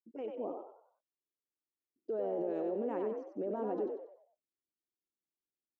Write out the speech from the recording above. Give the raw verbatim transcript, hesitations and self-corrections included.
被迫。对对，我们俩因为没办法就